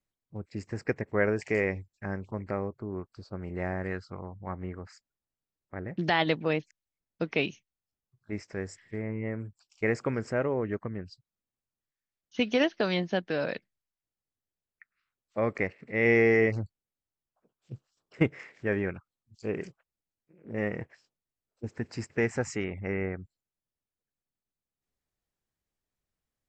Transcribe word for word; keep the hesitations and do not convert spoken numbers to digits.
O chistes que te acuerdes que han contado tu- tus familiares o, o amigos, ¿vale? Dale, pues. Ok. Listo, este, ¿quieres comenzar o yo comienzo? Si quieres, comienza tú a ver. Ok, eh, ya vi uno. Eh, eh, este chiste es así. eh,